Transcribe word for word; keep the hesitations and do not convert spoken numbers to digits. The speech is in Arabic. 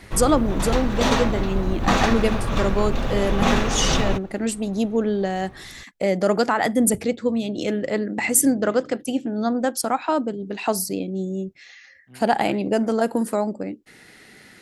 اتظلموا، اتظلموا بجد جدا يعني. قالوا جامد في الدرجات، آه، ما كانوش ما كانوش بيجيبوا ال- آه، درجات على قد مذاكرتهم يعني. ال- ال- بحس ان الدرجات كانت بتيجي في النظام ده بصراحة بال- بالحظ يعني. مم. فلا يعني بجد الله يكون في عونكم يعني.